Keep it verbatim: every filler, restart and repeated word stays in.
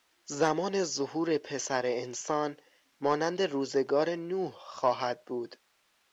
زمان ظهور پسر انسان مانند روزگار نوح خواهد بود.